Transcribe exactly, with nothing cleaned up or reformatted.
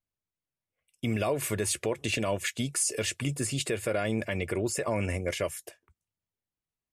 Im Laufe des sportlichen Aufstiegs erspielte sich der Verein eine große Anhängerschaft.